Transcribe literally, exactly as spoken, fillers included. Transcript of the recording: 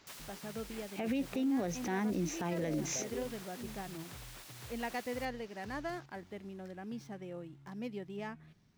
Everything was done in silence. En la Catedral de Granada, al término de la misa de hoy a mediodía,